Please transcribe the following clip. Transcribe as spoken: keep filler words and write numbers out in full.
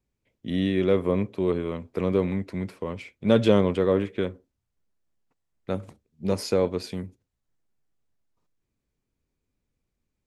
E levando torre, velho. Trando é muito, muito forte. E na jungle, jogava de quê? Na, na selva, assim.